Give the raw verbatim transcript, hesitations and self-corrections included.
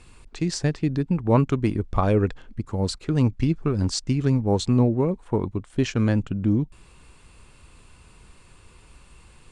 He said he didn't want to be a pirate because killing people and stealing was no work for a good fisherman to do.